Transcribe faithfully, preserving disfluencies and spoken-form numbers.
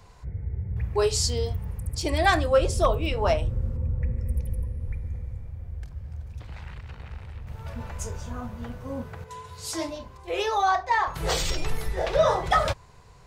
为师岂能让你为所欲为？只要你不是你逼我的，你死路！